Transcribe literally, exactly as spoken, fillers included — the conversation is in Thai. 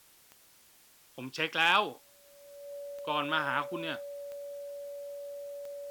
ผมเช็คแล้วก่อนมาหาคุณเนี่ย